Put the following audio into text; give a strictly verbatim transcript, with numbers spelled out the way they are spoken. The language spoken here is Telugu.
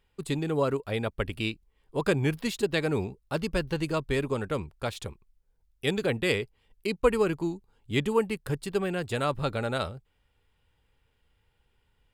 చెందినవారు అయినప్పటికీ, ఒక నిర్దిష్ట తెగను అతిపెద్దదిగా పేర్కొనడం కష్టం, ఎందుకంటే ఇప్పటివరకు ఎటువంటి ఖచ్చితమైన జనాభా గణన